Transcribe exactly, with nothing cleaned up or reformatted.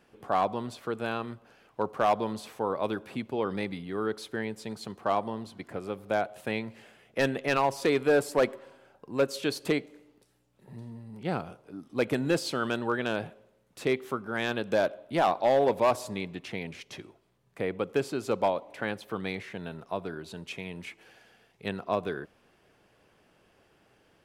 problems for them or problems for other people, or maybe you're experiencing some problems because of that thing. And and I'll say this, like, let's just take, yeah, like in this sermon, we're going to take for granted that, yeah, all of us need to change too, okay? But this is about transformation in others and change in others.